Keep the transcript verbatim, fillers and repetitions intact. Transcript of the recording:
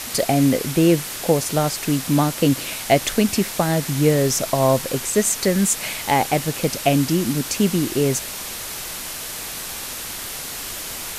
And they, of course, last week marking uh, twenty-five years of existence. Uh, Advocate Andy Mothibi is